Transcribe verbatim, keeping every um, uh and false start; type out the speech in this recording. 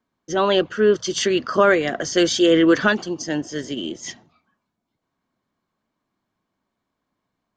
It is only approved to treat chorea associated with Huntington's disease.